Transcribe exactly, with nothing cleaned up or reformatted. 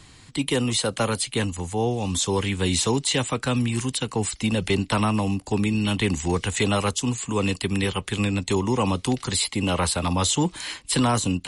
Tika no isataratsika ny vaovao amin'izao hariva izao tsy afaka mirotsaka ho fidiana be ny tanàna ao amin'ny komina Andrenivohitra Fianarantsoa ny filohan'ny anteminera pirenena teo aloha Ramatoa Kristina Razanamasoa tsy nahazo ny